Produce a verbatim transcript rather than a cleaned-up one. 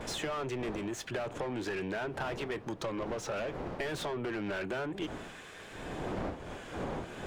Şu an dinlediğiniz platform üzerinden takip et butonuna basarak en son bölümlerden ilk